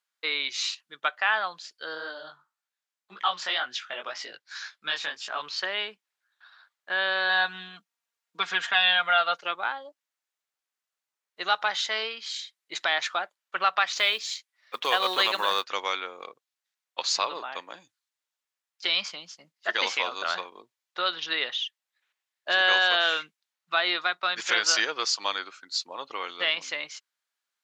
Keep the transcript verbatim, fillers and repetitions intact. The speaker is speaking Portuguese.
vim para cá, almoce, uh, almocei antes, porque era bem cedo. Mas antes almocei. Um, depois fui buscar a minha namorada ao trabalho. E lá para as seis. Isto para aí às quatro. Depois lá para as seis. A tua, ela a tua namorada trabalha ao sábado também? Sim, sim, sim. O que é que ela faz ao sábado? Todos os dias. O que é que ela faz? Vai, vai para a empresa. Diferencia da semana e do fim de semana o trabalho dela? Sim, sim, sim.